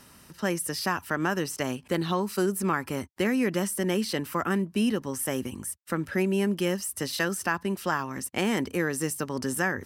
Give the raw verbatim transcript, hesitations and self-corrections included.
place to shop for Mother's Day than Whole Foods Market. They're your destination for unbeatable savings, from premium gifts to show-stopping flowers and irresistible desserts.